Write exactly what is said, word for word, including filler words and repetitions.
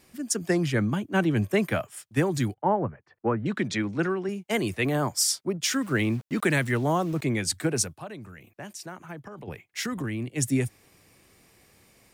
even some things you might not even think of. They'll do all of it, while you can do literally anything else. With TruGreen, you can have your lawn looking as good as a putting green. That's not hyperbole. TruGreen is the